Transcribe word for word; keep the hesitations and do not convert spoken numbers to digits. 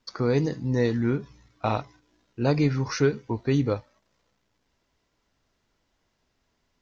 Cohen naît le à Lage Vuursche aux Pays-Bas.